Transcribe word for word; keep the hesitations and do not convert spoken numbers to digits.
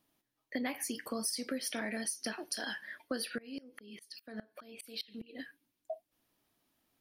The next sequel, "Super Stardust Delta", was re-released for the PlayStation Vita.